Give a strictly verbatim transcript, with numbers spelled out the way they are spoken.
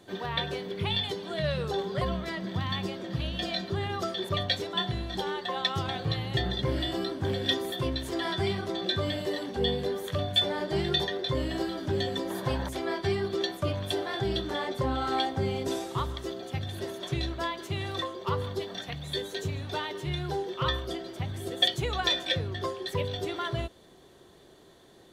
Wagon painted blue, little red wagon painted blue. Skip to my loo, my darling. Loo, loo, skip to my loo. Loo, loo, skip to my loo. Loo, loo, skip to my loo. Skip to my loo, my darling. Off to Texas two by two. Off to Texas two by two. Off to Texas two by two. Skip to my loo.